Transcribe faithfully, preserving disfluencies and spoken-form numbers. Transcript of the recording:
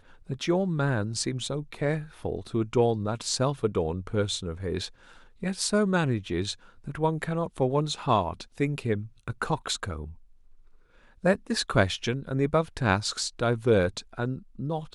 that your man seems so careful to adorn that self-adorned person of his, yet so manages that one cannot for one's heart think him a coxcomb. Let this question and the above tasks divert and not